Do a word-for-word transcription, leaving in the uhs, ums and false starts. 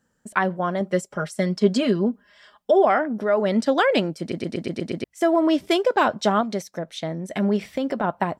I wanted this person to do or grow into learning to do. So when we think about job descriptions and we think about that